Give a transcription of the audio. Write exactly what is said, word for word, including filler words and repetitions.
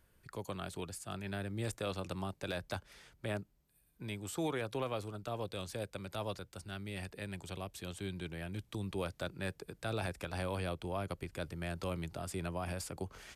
kokonaisuudessaan, niin näiden miesten osalta mä ajattelen, että meidän niin kuin suuri ja tulevaisuuden tavoite on se, että me tavoitettaisiin nämä miehet ennen kuin se lapsi on syntynyt, ja nyt tuntuu, että ne, tällä hetkellä he ohjautuu aika pitkälti meidän toimintaan siinä vaiheessa, kun